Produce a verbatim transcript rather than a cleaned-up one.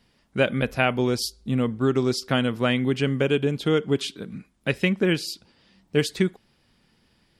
that metabolist, you know, brutalist kind of language embedded into it, which I think there's there's two